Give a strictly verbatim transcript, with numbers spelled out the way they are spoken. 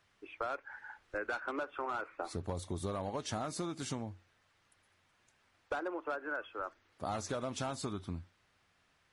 کشور. در خدمت شما هستم. سپاسگزارم. آقا چند سالته شما؟ بله متوجه نشدم. عرض کردم چند سالتونه؟